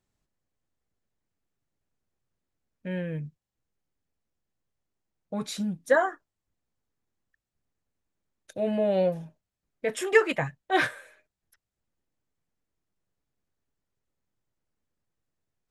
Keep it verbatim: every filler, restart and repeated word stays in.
음. 어, 진짜? 어머. 야, 충격이다.